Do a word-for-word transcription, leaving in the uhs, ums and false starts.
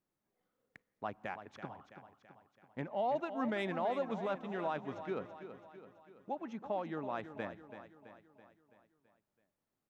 Like that, it's gone. And all that remained and all that was left in your life was good. What would you call your life then?